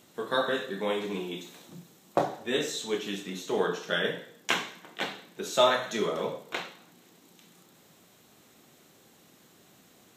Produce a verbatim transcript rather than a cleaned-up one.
For carpet, you're going to need this, which is the storage tray, the Sonic Duo,